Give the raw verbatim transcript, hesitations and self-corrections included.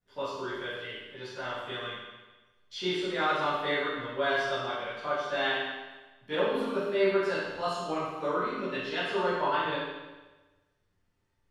plus three fifty. I just have a feeling. Chiefs are the odds-on favorite in the West. I'm not going to touch that. Bills are the favorites at plus one thirty, but the Jets are right behind it.